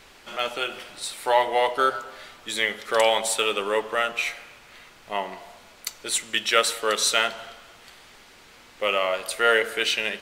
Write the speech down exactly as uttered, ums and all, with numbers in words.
Method is frog walker, using a crawl instead of the rope wrench. Um, this would be just for ascent, but uh, it's very efficient.